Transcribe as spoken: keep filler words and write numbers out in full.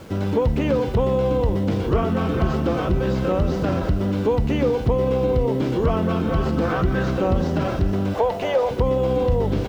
Pokioko, run, run, run, Mister Star. Pokioko, run, run, run, Mister Star. Pokioko.